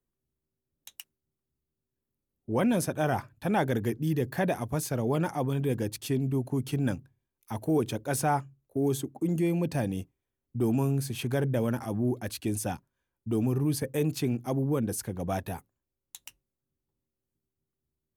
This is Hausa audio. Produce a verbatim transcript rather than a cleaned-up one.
Wannan sadara tana gargaɗi da kada a fassara wani abu daga cikin dokokin nan a kowace ƙasa ko wasu ƙungiyoyin mutane domin su shigar da wani abu a cikinsa domin rusa 'yancin abubuwan da suka gabata.